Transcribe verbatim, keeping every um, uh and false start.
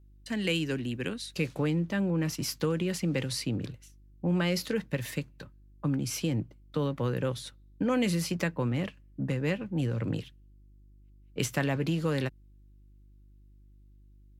¿Han leído libros que cuentan unas historias inverosímiles? Un maestro es perfecto, omnisciente, todopoderoso. No necesita comer, beber ni dormir. Está al abrigo de la